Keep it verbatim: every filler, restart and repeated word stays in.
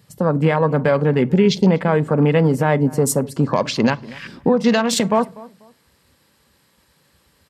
nastavak dijaloga Beograda i Prištine, kao i formiranje zajednice srpskih opština. Uoči današnje postavljanje